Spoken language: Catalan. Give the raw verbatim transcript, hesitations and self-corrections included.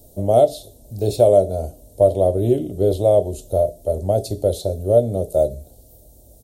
El març, deixa-la anar. Per l'abril, ves-la a buscar. Pel maig i per Sant Joan, no tant.